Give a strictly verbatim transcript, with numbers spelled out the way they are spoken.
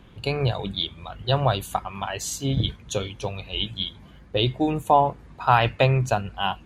經有言聞因為販賣私鹽聚眾起義，被官方派兵鎮壓